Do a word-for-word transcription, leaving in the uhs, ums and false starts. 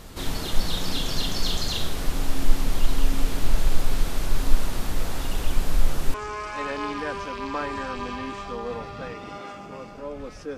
And I mean, that's a minor, minuscule little thing. So let's roll assist.